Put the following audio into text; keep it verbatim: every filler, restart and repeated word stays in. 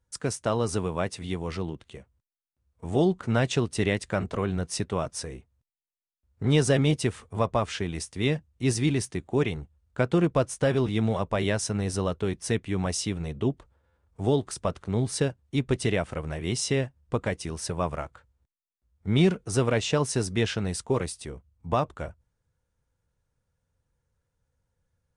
стала завывать в его желудке. Волк начал терять контроль над ситуацией. Не заметив в опавшей листве извилистый корень, который подставил ему опоясанный золотой цепью массивный дуб, волк споткнулся и, потеряв равновесие, покатился во враг. Мир завращался с бешеной скоростью. Бабка,